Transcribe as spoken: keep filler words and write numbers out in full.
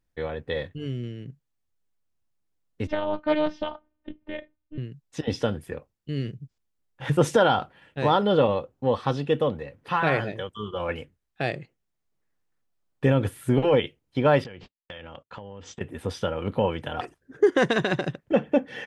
言われて、うん。じゃあ分かりましたって言って、うん。チンしたんですよ。うん。そしたら、はい、もう案の定、もう弾け飛んで、パーンって音とともに。はい。で、なんかすごい被害者みたいな顔をしてて、そしたら向こうを見たら。